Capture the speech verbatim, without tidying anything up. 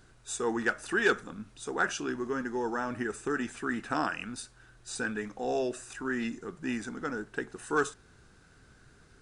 So we got three of them. So actually we're going to go around here thirty-three times, sending all three of these. And we're going to take the first